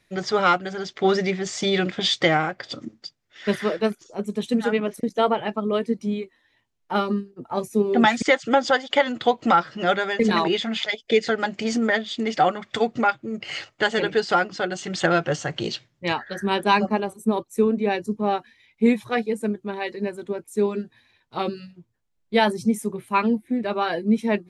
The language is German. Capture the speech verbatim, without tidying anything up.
dazu haben, dass er das Positive sieht und verstärkt. Und Das, war- das, also da stimme ich auf jeden Fall zu. Ich glaube halt einfach Leute, die ähm, aus du so, meinst jetzt, man soll sich keinen Druck machen, oder wenn es einem genau, eh schon schlecht geht, soll man diesem Menschen nicht auch noch Druck machen, dass er genau. dafür sorgen soll, dass es ihm selber besser geht. Ja, dass man halt sagen kann, das ist eine Option, die halt super hilfreich ist, damit man halt in der Situation ähm, ja, sich nicht so gefangen fühlt, aber nicht halt